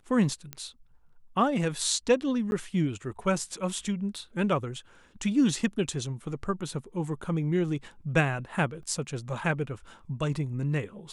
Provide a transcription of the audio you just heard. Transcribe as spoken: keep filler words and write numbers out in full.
For instance, I have steadily refused requests of students and others to use hypnotism for the purpose of overcoming merely bad habits, such as the habit of biting the nails.